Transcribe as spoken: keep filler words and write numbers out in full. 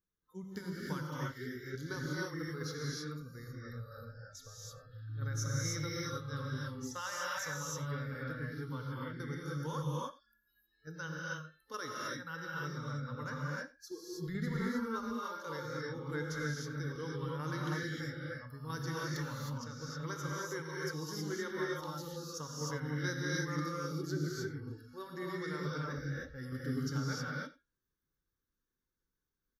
കൂട്ടിനിന്ന് പാട്ടിലേക്ക് എല്ലാ പ്രിയപ്പെട്ട പ്രേക്ഷകർക്കും അങ്ങനെ സംഗീതം സമ്മാനിക്കാനായിട്ട് പാട്ട് വീണ്ടും എത്തുമ്പോ എന്താണ് പറയും. ഞാൻ ആദ്യം പറഞ്ഞത് നമ്മുടെ ഡി ഡി മലയാളം നമുക്കറിയാം ഓരോ മലയാളികളെ അഭിവാജ്യമായിട്ടുമാണ്. ഞങ്ങളെ സപ്പോർട്ട് ചെയ്യണം, സോഷ്യൽ മീഡിയ സപ്പോർട്ട് ചെയ്യണം. ഊർജ്ജം കിട്ടും. ഡി ഡി മലയാളത്തിന്റെ യൂട്യൂബ് ചാനൽ